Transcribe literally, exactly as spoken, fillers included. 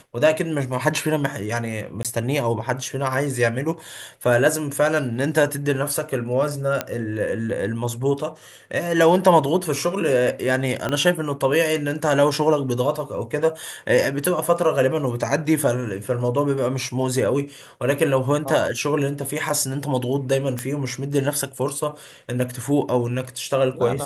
وده اكيد مش ما حدش فينا مح- يعني مستنيه، او ما حدش فينا عايز يعمله. فلازم فعلا ان انت تدي لنفسك الموازنه ال- ال- المظبوطه. آه، لو انت مضغوط في الشغل، آه، يعني انا شايف انه طبيعي ان انت لو شغلك بيضغطك او كده، آه، بتبقى فتره غالبا وبتعدي، فال- فالموضوع بيبقى مش مؤذي قوي. ولكن لو هو انت اه. الشغل اللي انت فيه حاسس ان انت مضغوط دايما فيه، ومش مدي لنفسك فرصه انك تفوق او انك تشتغل لا، كويس.